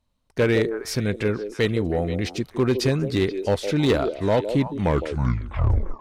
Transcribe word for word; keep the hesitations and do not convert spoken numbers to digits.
কারে senator Penney Wong নিশ্চিত করেছেন যে অস্ট্রেলিয়া লকহিড মার্টিন